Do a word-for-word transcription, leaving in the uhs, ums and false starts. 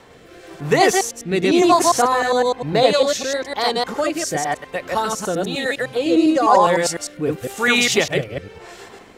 This medieval-style mail shirt and equip set that costs a mere eighty dollars with free shipping.